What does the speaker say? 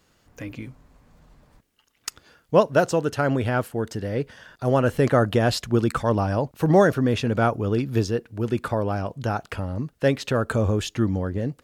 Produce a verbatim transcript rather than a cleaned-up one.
Thank you. Well, that's all the time we have for today. I want to thank our guest, Willie Carlisle. For more information about Willie, visit willie carlisle dot com. Thanks to our co-host, Drew Morgan.